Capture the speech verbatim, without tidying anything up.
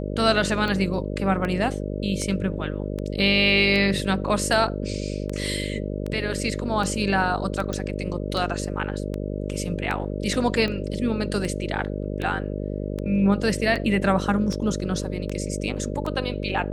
Todas las semanas digo, qué barbaridad, y siempre vuelvo. Eh, es una cosa... Pero sí es como así la otra cosa que tengo todas las semanas, que siempre hago. Y es como que es mi momento de estirar, en plan... Mi momento de estirar y de trabajar músculos que no sabía ni que existían. Es un poco también pilates.